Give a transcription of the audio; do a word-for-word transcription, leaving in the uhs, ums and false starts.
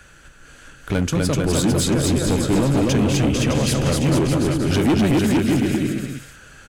Klęcząca pozycja i pochylone części ciała sprawiły, że w jednej chwili